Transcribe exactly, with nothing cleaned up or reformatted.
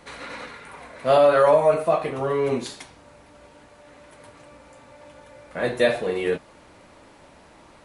Oh, they're all in fucking rooms. I definitely need a